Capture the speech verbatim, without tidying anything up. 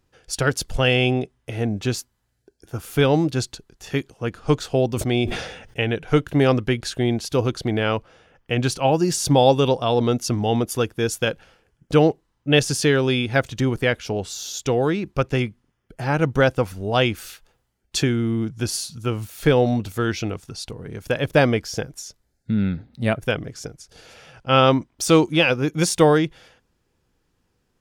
starts playing, and just the film just t- like hooks hold of me, and it hooked me on the big screen, still hooks me now. And just all these small little elements and moments like this that don't necessarily have to do with the actual story, but they add a breath of life to this the filmed version of the story, if that if that makes sense. Mm, yeah, if that makes sense. Um, so yeah, th- this story,